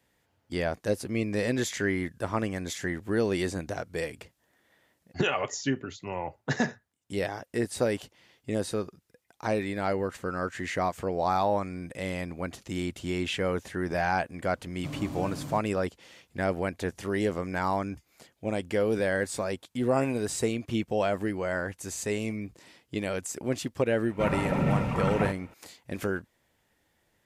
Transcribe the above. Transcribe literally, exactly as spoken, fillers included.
Yeah, that's, I mean, the industry, the hunting industry really isn't that big. No, it's super small. Yeah, it's like, you know, so I, you know, I worked for an archery shop for a while and, and went to the A T A show through that and got to meet people. And it's funny, like, you know, I've went to three of them now. And when I go there, it's like you run into the same people everywhere. It's the same, you know, it's once you put everybody in one building and for